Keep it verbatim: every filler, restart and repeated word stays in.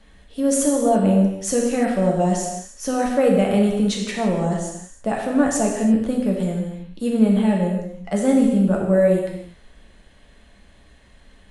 He was so loving, so careful of us, so afraid that anything should trouble us, that for months I couldn't think of him, even in heaven, as anything but worried.